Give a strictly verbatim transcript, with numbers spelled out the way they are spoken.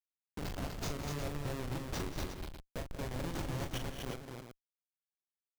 achtzehnhundertneunundsiebzig